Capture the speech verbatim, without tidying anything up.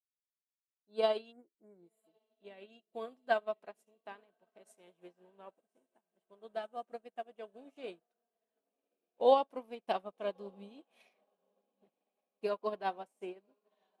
E aí, isso. E aí, quando dava para sentar, né? Porque assim, às vezes não dava para sentar. Mas quando dava, eu aproveitava de algum jeito. Ou aproveitava para dormir, que eu acordava cedo,